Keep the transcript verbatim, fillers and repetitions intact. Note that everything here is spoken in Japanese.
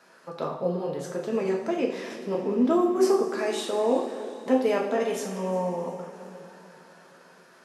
とは思うんですけど、でもやっぱりその運動不足解消だとやっぱりその